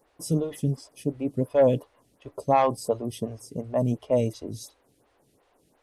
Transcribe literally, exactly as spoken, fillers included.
Solutions should be preferred to cloud solutions in many cases.